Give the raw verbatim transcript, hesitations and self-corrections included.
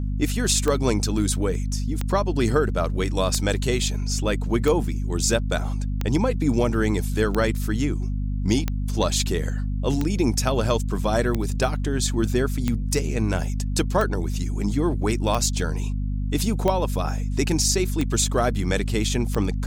If you're struggling to lose weight, you've probably heard about weight loss medications like Wegovy or Zepbound, and you might be wondering if they're right for you. Meet PlushCare, a leading telehealth provider with doctors who are there for you day and night to partner with you in your weight loss journey. If you qualify, they can safely prescribe you medication from the